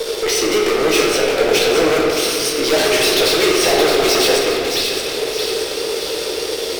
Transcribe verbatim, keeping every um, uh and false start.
Сидит и мучается, потому что, ну вот, я хочу сейчас увидеть, а должен быть сейчас, сейчас.